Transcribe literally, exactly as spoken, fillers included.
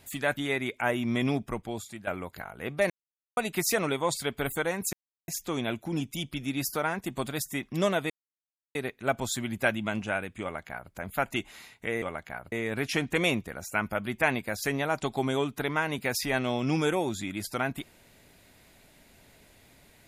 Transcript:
affidati ieri ai menù proposti dal locale. Ebbene, quali che siano le vostre preferenze, in alcuni tipi di ristoranti potresti non avere la possibilità di mangiare più alla carta. Infatti eh, alla carta. Eh, recentemente la stampa britannica ha segnalato come oltremanica siano numerosi i ristoranti